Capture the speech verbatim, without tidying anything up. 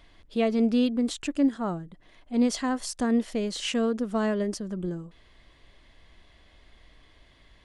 He had indeed been stricken hard, and his half-stunned face showed the violence of the blow.